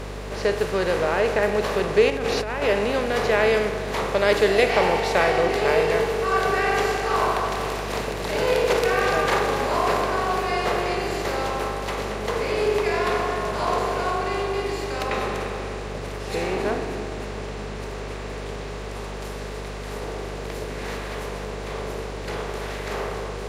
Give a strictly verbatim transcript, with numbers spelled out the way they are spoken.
Zetten voor de wijk. Hij moet voor het been opzij en niet omdat jij hem vanuit je lichaam opzij wil krijgen. Zeven.